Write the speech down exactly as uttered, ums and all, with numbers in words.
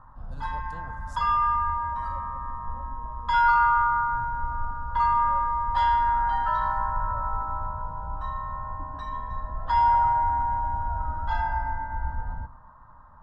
That is what Dilworth said.